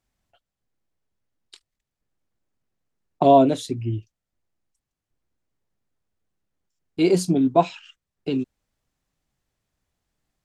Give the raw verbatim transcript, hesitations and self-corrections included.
اه، نفس الجيل. ايه اسم البحر